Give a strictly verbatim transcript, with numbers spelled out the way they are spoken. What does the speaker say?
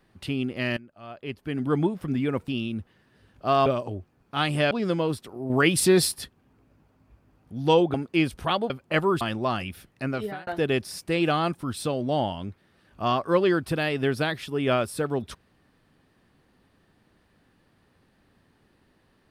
and uh, it's been removed from the Unifine. Uh, I have the most racist logo is probably I've ever seen in my life, and the yeah. fact that it's stayed on for so long. Uh, earlier today, there's actually uh, several. T-